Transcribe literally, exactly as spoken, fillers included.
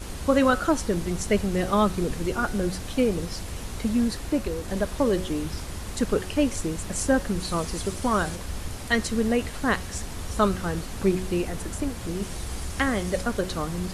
for they were accustomed in stating their argument with the utmost clearness to use figures and apologies, to put cases as circumstances required, and to relate facts, sometimes briefly and succinctly, and at other times